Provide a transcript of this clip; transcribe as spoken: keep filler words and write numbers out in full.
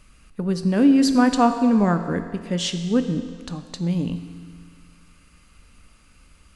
It was no use my talking to Margaret because she wouldn't talk to me.